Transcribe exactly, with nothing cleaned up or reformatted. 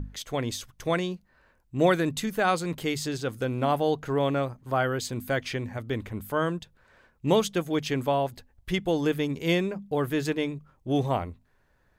twenty twenty, more than two thousand cases of the novel coronavirus infection have been confirmed, most of which involved people living in or visiting Wuhan.